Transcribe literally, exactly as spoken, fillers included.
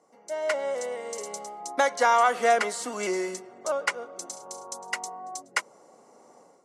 Make Jawa hear me sweet.